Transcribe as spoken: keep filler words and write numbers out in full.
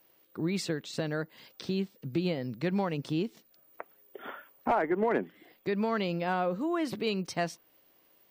Research Center, Keith Bien. Good morning, Keith. Hi, good morning. Good morning. Uh, who is being tested